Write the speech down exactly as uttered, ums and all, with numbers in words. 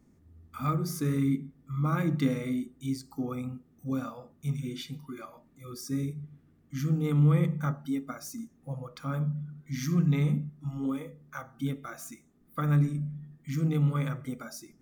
How to say my day is going well in Haitian Creole? You say journée moi a bien passé. One more time. Journée moi a bien passé. Finally, journée moi a bien passé.